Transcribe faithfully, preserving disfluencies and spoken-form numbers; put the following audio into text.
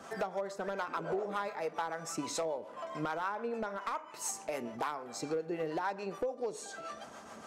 The horse naman na ang buhay ay parang seesaw. Maraming mga ups and downs. Siguro doon yung laging focus